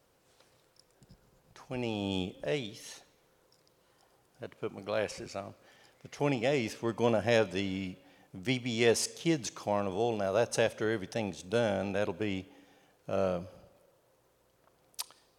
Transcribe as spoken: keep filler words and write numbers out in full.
twenty-eighth, I had to put my glasses on. The twenty-eighth, we're going to have the V B S Kids Carnival. Now, that's after everything's done. That'll be uh,